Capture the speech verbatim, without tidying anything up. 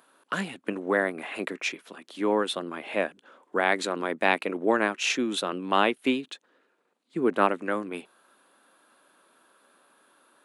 I had been wearing a handkerchief like yours on my head, rags on my back, and worn-out shoes on my feet, you would not have known me.